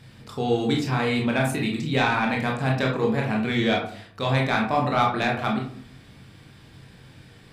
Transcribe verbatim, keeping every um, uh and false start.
โทวิชัยมนัสสิริวิทยานะครับท่านเจ้ากรมแพทย์ทหารเรือก็ให้การต้อนรับและทำ